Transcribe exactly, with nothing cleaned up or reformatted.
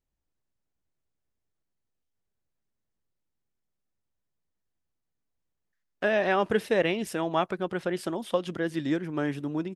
É, é uma preferência, é um mapa que é uma preferência não só dos brasileiros, mas do mundo